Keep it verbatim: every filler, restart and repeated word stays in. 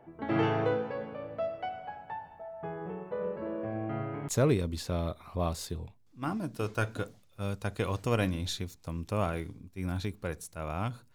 Chceli, aby sa hlásil. Máme to tak, také otvorenejšie v tomto aj v tých našich predstavách.